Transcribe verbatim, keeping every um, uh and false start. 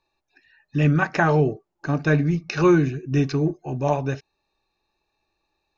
Les maquereaux, quant à lui, creusent des trous au bord des fenêtres.